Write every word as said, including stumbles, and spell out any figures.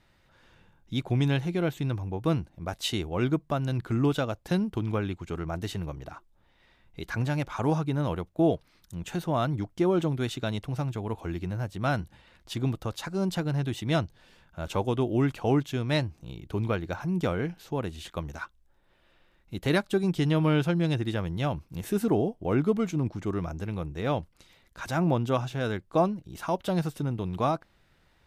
이 고민을 해결할 수 있는 방법은 마치 월급 받는 근로자 같은 돈 관리 구조를 만드시는 겁니다. 당장에 바로 하기는 어렵고 최소한 육 개월 정도의 시간이 통상적으로 걸리기는 하지만 지금부터 차근차근 해두시면 적어도 올 겨울쯤엔 돈 관리가 한결 수월해지실 겁니다. 대략적인 개념을 설명해 드리자면요. 스스로 월급을 주는 구조를 만드는 건데요. 가장 먼저 하셔야 될 건 이 사업장에서 쓰는 돈과